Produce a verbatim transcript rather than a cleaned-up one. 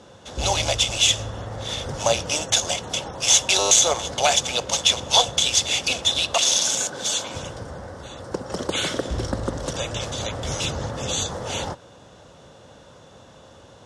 No imagination. My intellect is ill-served blasting a bunch of monkeys into the abyss. I can't fight this.